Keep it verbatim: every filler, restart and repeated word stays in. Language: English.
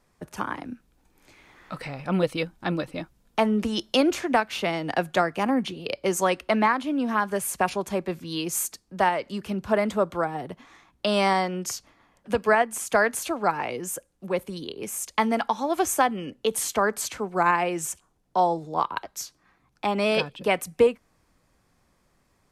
with time. Okay, I'm with you. I'm with you. And the introduction of dark energy is like, imagine you have this special type of yeast that you can put into a bread, and the bread starts to rise with the yeast. And then all of a sudden, it starts to rise a lot. And it gotcha. gets big.